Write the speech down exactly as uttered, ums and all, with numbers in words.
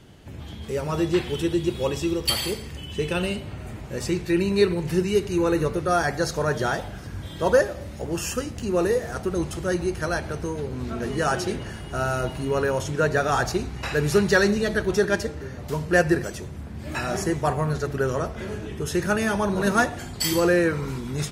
এই আমাদের যে কোচেদের যে পলিসিগুলো থাকে সেখানে সেই ট্রেনিংয়ের মধ্যে দিয়ে কি বলে যতটা অ্যাডজাস্ট করা যায়, তবে অবশ্যই কি বলে এতটা উচ্চতায় গিয়ে খেলা একটা তো ইয়ে আছেই, কি বলে অসুবিধার জায়গা আছেই। এটা ভীষণ চ্যালেঞ্জিং একটা কোচের কাছে এবং প্লেয়ারদের কাছেও সেম পারফরমেন্সটা তুলে ধরা। তো সেখানে আমার মনে হয় কি বলে